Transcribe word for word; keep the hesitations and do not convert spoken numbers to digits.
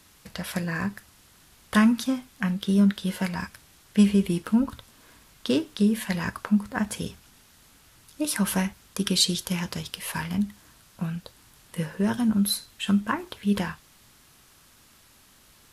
Der Verlag. Danke an G und G Verlag. w w w punkt g g verlag punkt a t. Ich hoffe, die Geschichte hat euch gefallen und wir hören uns schon bald wieder.